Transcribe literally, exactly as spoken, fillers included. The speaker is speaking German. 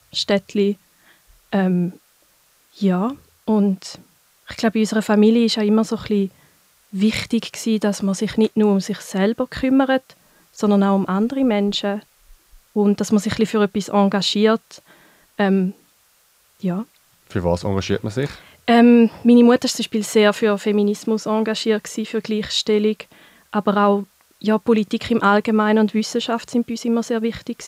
Städtchen. Ähm, ja, und ich glaube, in unserer Familie war auch immer so ein bisschen wichtig gewesen, dass man sich nicht nur um sich selber kümmert, sondern auch um andere Menschen und dass man sich ein bisschen für etwas engagiert. Ähm, ja. Für was engagiert man sich? Ähm, meine Mutter war zum Beispiel sehr für Feminismus engagiert, für Gleichstellung, aber auch ja, Politik im Allgemeinen und Wissenschaft sind bei uns immer sehr wichtig.